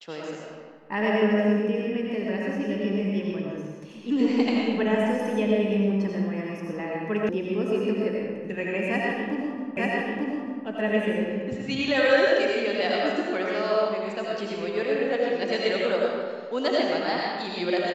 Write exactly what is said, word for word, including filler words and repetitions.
Choice. A ver, pero definitivamente el brazo sí lo tienes bien bonito. Y tu brazo sí ya le tiene mucha memoria muscular. Porque el tiempo siento que regresas y pum, regresas y pum, otra vez. Sí, la verdad es que sí, o sea, justo por eso me gusta muchísimo. Yo regreso al gimnasio, te lo juro, una semana y mi brazo